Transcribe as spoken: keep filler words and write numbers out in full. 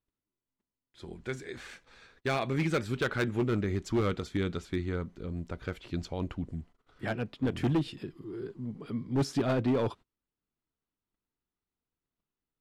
So, das, ja, aber wie gesagt, es wird ja keinen wundern, der hier zuhört, dass wir, dass wir hier ähm, da kräftig ins Horn tuten. Ja, nat- natürlich äh, muss die A R D auch